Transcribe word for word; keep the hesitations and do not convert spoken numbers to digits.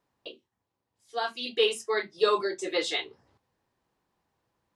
Fluffy base scored yogurt division.